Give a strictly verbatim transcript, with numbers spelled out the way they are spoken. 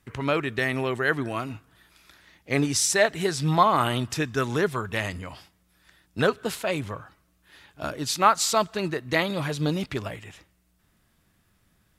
promoted Daniel over everyone, and he set his mind to deliver Daniel. Note the favor. Uh, it's not something that Daniel has manipulated.